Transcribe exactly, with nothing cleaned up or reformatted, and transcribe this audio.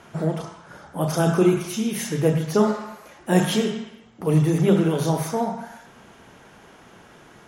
rencontre entre un collectif d'habitants inquiets pour le devenir de leurs enfants